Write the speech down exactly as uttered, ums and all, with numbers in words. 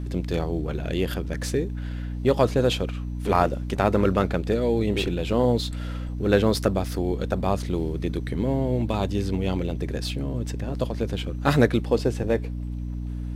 نتاعو ولا ياخذ اكسي يقعد ثلاثة اشهر في العاده كي تعدم البنكه نتاعو يمشي للاجونس والاجونس تبعثو تبعث له دي دوكيومون ومن بعد يلزمو يعمل انتجراسيون اتسيتيرا تاخذ ثلاثة اشهر. احنا كل البروسيس هذاك